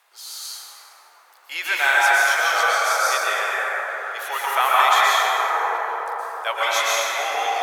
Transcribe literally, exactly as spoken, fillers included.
Even as He chose us in Him before the foundation of the world, that we should be holy